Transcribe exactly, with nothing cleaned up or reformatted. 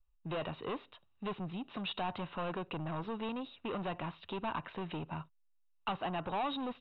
Wer das ist, wissen Sie zum Start der Folge genauso wenig wie unser Gastgeber Axel Weber. Aus einer Branchenliste